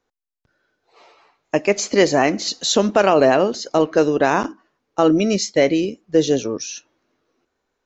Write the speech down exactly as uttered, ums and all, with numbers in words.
Aquests tres anys són paral·lels al que durà el ministeri de Jesús.